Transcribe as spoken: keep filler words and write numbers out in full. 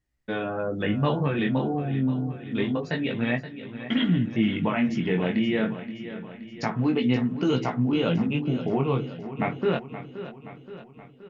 ờ, lấy mẫu thôi, lấy mẫu lấy mẫu xét nghiệm thôi đấy. Thì bọn anh chỉ việc là đi ờ, chọc mũi bệnh nhân, tức là chọc mũi ở những cái khu phố thôi, mà tức là